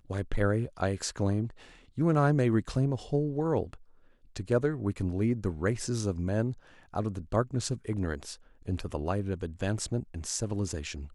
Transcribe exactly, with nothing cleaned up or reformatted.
"Why, Perry," I exclaimed, "you and I may reclaim a whole world. Together we can lead the races of men out of the darkness of ignorance into the light of advancement and civilization."